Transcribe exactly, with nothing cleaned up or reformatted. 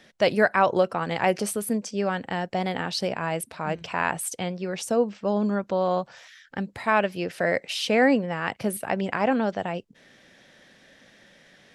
that your outlook on it. I just listened to you on uh, Ben and Ashley I's podcast, and you were so vulnerable. I'm proud of you for sharing that, because I mean, I don't know that I